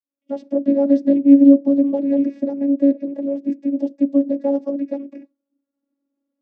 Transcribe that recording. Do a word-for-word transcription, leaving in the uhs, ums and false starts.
Las propiedades del vidrio pueden variar ligeramente entre los distintos tipos de cada fabricante.